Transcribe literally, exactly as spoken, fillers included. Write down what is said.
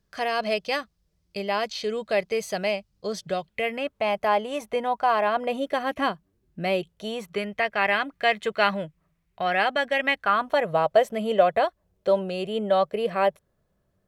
खराब है क्या? इलाज शुरू करते समय उस डॉक्टर ने पैंतालीस दिनों का आराम नहीं कहा था। मैं इक्कीस दिन तक आराम कर चुका हूँ और अब अगर मैं काम पर वापस नहीं लौटा तो मेरी नौकरी हाथ